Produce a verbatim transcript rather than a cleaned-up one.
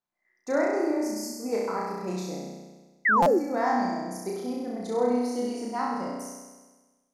During the years of Soviet occupation, Lithuanians became the majority of city's inhabitants.